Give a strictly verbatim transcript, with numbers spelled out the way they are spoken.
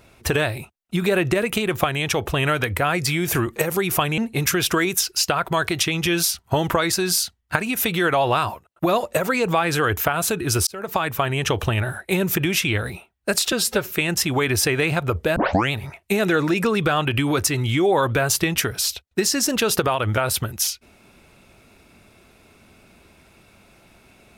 Today, you get a dedicated financial planner that guides you through every financial interest rates, stock market changes, home prices. How do you figure it all out? Well, every advisor at Facet is a certified financial planner and fiduciary. That's just a fancy way to say they have the best training, and they're legally bound to do what's in your best interest. This isn't just about investments.